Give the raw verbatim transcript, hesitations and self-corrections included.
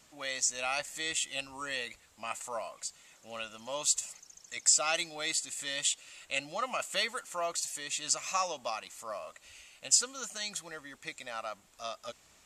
ways that I fish and rig my frogs. One of the most exciting ways to fish, and one of my favorite frogs to fish, is a hollow body frog. And some of the things whenever you're picking out a, a, a